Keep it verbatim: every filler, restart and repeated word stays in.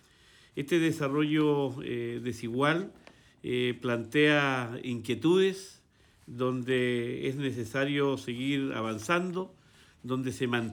Este desarrollo eh, desigual eh, plantea inquietudes donde es necesario seguir avanzando, donde se mantiene